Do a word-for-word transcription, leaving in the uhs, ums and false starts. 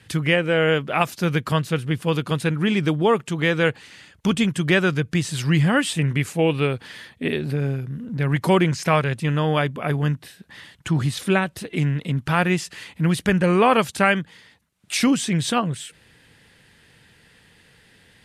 together after the concerts, before the concert, really the work together, putting together the pieces, rehearsing before the the the recording started. You know, I I went to his flat in, in Paris, and we spent a lot of time choosing songs.